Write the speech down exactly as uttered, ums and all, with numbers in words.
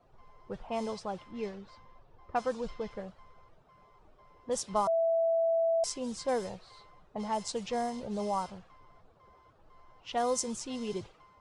with handles like ears, covered with wicker. This body had seen service and had sojourned in the water. Shells and seaweed